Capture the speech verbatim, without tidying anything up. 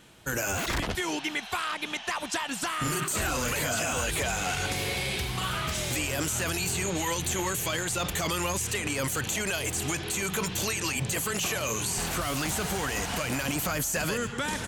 Give me fuel, give me fire, give me that which I desire. Metallica. Metallica. The M seventy-two World Tour fires up Commonwealth Stadium for two nights with two completely different shows. Proudly supported by ninety-five point seven. We're back.